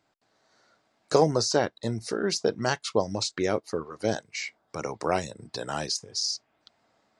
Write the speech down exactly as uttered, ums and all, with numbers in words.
Gulmacet infers that Maxwell must be out for revenge, but O'Brien denies this.